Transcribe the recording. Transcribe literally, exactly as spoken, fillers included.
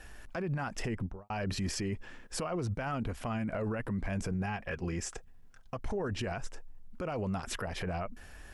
I did not take bribes, you see, so I was bound to find a recompense in that at least. A poor jest, but I will not scratch it out.